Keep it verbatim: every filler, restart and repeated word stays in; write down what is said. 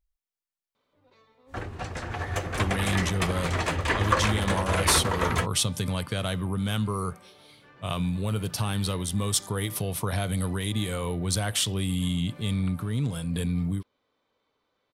the range of a, of a G M R S or, or something like that. I remember um, one of the times I was most grateful for having a radio was actually in Greenland, and we